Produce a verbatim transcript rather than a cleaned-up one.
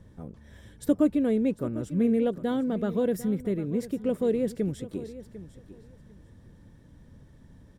Στο κόκκινο η Μύκονος, μίνι lockdown με απαγόρευση νυχτερινής κυκλοφορίας και μουσικής.